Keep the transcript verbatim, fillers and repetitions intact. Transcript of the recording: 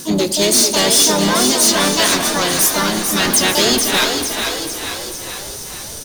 هندوکش در شمال غرب افغانستان منطقه‌ای فعال